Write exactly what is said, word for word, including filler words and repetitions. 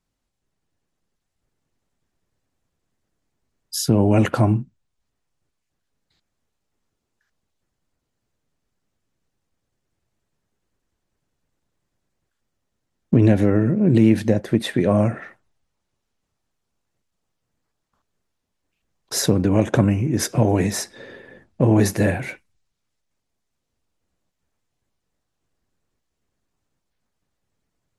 So welcome. We never leave that which we are. So the welcoming is always, always there.